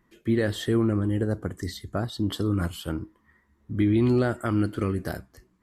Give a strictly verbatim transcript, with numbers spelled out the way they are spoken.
Aspira a ser una manera de participar sense adonar-se'n, vivint-la amb naturalitat.